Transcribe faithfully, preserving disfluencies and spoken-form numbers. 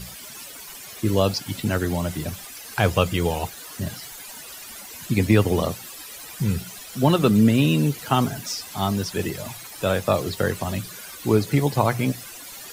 He loves each and every one of you. I love you all. Yes. You can feel the love. Hmm. One of the main comments on this video that I thought was very funny was people talking